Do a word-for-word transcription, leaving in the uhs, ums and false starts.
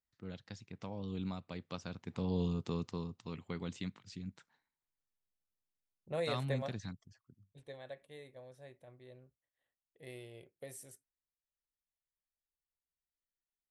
explorar casi que todo el mapa y pasarte todo, todo, todo, todo el juego al cien por ciento. No, y Estaba el muy tema, interesante ese juego. el tema era que, digamos, ahí también, eh, pues es